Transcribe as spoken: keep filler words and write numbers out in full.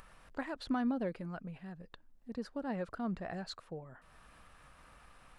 Perhaps my mother can let me have it. It is what I have come to ask for."